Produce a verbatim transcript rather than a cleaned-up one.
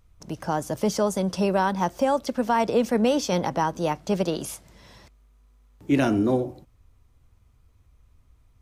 because officials in Tehran have failed to provide information about the activities. イランの